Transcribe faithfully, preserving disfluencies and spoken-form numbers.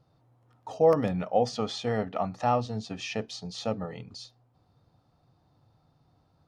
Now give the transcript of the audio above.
Corpsmen also served on thousands of ships and submarines.